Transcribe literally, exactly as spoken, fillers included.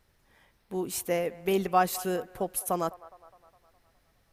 Bu işte belli başlı pop sanat